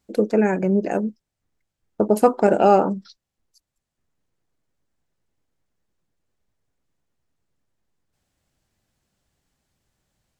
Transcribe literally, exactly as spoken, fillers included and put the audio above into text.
وطلع جميل قوي. فبفكر اه